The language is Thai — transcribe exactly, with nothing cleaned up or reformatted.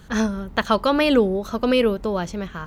เออแต่เขาก็ไม่รู้เขาก็ไม่รู้ตัวใช่ไหมคะ